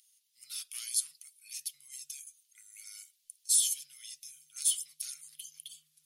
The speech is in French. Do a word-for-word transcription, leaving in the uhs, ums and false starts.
On a par exemple l'ethmoïde, le sphénoïde, l'os frontal entre autres.